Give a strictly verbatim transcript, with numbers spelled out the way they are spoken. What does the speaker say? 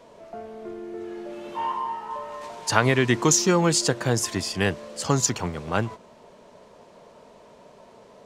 장애를 딛고 수영을 시작한 스리 씨는 선수 경력만